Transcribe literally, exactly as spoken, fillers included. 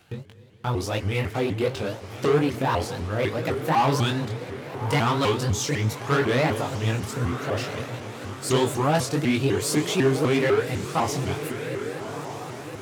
I was like, man, if I could get to thirty thousand, right? Like a thousand downloads and streams per day, I thought, man, it's going to be crushing it. So for us to be here six years later and crossing that